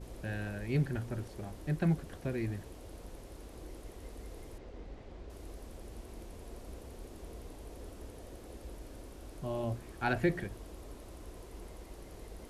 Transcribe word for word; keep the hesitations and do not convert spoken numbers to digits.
آه يمكن اختار السرعة. انت ممكن تختار ايه ده؟ اه على فكرة،